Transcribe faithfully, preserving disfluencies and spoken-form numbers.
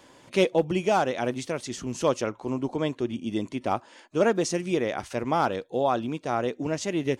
che obbligare a registrarsi su un social con un documento di identità dovrebbe servire a fermare o a limitare una serie di